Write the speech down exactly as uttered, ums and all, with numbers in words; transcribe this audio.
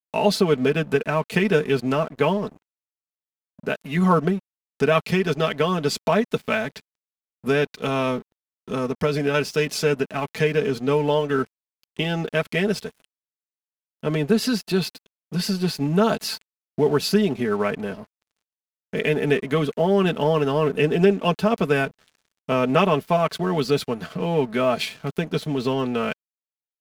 also admitted that al-Qaeda is not gone. That you heard me, that al-Qaeda is not gone, despite the fact that uh, uh, the President of the United States said that al-Qaeda is no longer in Afghanistan. I mean, this is just this is just nuts what we're seeing here right now, and and it goes on and on and on, and and then on top of that, uh, not on Fox. Where was this one? Oh gosh, I think this one was on uh,